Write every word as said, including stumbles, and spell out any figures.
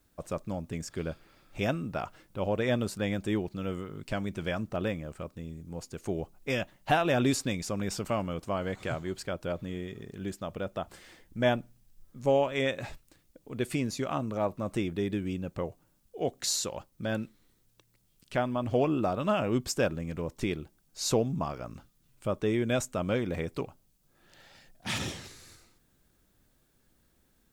alltså att någonting skulle hända. Det har det ännu så länge inte gjort. Nu kan vi inte vänta längre för att ni måste få er härliga lyssning som ni ser fram emot varje vecka. Vi uppskattar att ni lyssnar på detta. Men vad är, och det finns ju andra alternativ, det är du inne på också. Men kan man hålla den här uppställningen då till sommaren? För att det är ju nästa möjlighet då.